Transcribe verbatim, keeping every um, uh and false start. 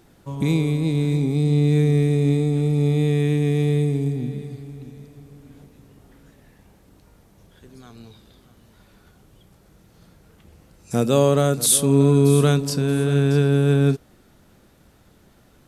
ندارد صورت